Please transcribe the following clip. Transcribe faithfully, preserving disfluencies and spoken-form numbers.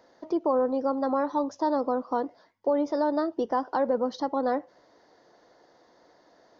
গুৱাহাটী পৌৰ নিগম নামৰ সংস্থা নগৰখন পৰিচালনা, বিকাশ আৰু ব্যৱস্থাপনাৰ